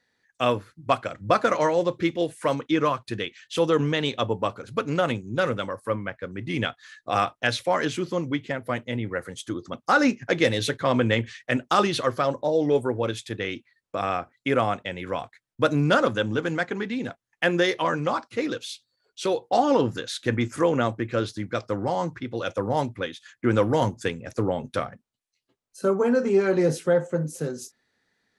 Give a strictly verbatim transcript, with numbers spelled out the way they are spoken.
of Bakr. Bakr are all the people from Iraq today. So there are many Abu Bakrs, but none, none of them are from Mecca, Medina. Uh, as far as Uthman, we can't find any reference to Uthman. Ali, again, is a common name, and Alis are found all over what is today uh, Iran and Iraq. But none of them live in Mecca and Medina, and they are not caliphs. So all of this can be thrown out because you've got the wrong people at the wrong place doing the wrong thing at the wrong time. So when are the earliest references